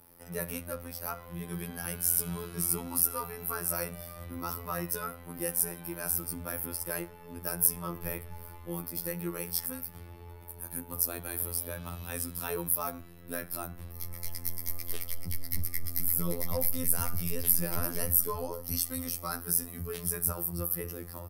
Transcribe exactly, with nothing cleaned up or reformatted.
Der Gegner bricht ab, wir gewinnen eins zu null, so muss es auf jeden Fall sein. Wir machen weiter und jetzt gehen wir erstmal zum Buy for Sky und dann ziehen wir ein Pack. Und ich denke Range Quit, da könnten wir zwei Buy for Sky machen, also drei Umfragen, bleibt dran. So, auf geht's, ab geht's, ja, let's go. Ich bin gespannt, wir sind übrigens jetzt auf unser Fatal Account.